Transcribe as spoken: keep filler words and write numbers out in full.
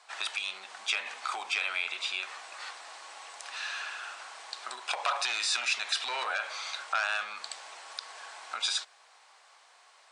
has been gen code generated here. If we pop back to Solution Explorer, um, I'm just